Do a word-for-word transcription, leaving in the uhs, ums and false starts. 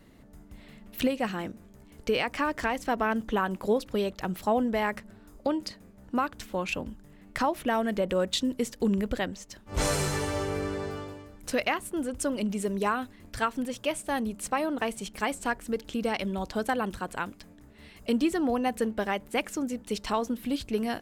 Pflegeheim. D R K-Kreisverband plant Großprojekt am Frauenberg und Marktforschung. Kauflaune der Deutschen ist ungebremst. Zur ersten Sitzung in diesem Jahr trafen sich gestern die zweiunddreißig Kreistagsmitglieder im Nordhäuser Landratsamt. In diesem Monat sind bereits sechsundsiebzigtausend Flüchtlinge